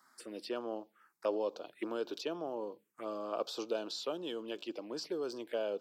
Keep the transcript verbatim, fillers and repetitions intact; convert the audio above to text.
на тему того-то. И мы эту тему э, обсуждаем с Соней, и у меня какие-то мысли возникают,